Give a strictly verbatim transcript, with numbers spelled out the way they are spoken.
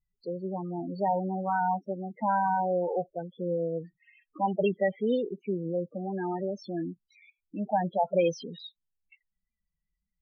Entonces, digamos, ya uno va a hacer mercado o cualquier comprita así, sí hay como una variación en cuanto a precios.